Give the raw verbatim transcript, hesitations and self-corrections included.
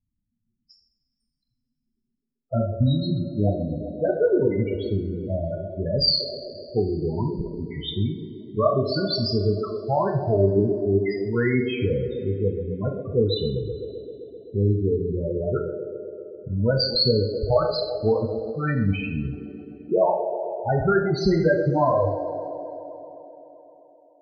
A B one. That's a really interesting uh, guess. Totally wrong. Interesting. Robert Simpson says a card holder for trade shows. We're getting much closer. Very good, uh, Robert. And Wes says parts for a time machine. Well, I heard you say that tomorrow.